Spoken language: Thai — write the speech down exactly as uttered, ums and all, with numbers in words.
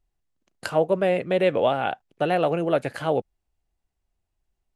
เขาก็ไม่ไม่ได้แบบว่าตอนแรกเราก็นึกว่าเราจะเข้ากับ